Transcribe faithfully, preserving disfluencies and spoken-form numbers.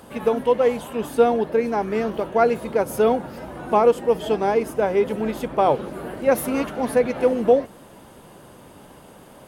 que dão toda a instrução, o treinamento, a qualificação para os profissionais da rede municipal. E assim a gente consegue ter um bom